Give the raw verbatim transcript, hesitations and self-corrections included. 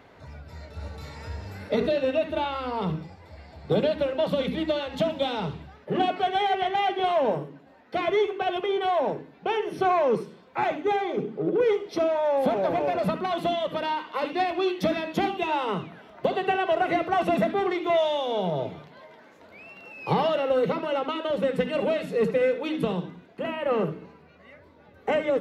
Este es de nuestra, de nuestro hermoso distrito de Anchonga. La pelea del año. Karim Balomino versus Aide Wincho. Fuerte, fuerte los aplausos para Aide Wincho de Anchonga. ¿Dónde está la hemorragia de aplausos de ese público? Ahora lo dejamos en las manos del señor juez este, Wilson. Claro. Ellos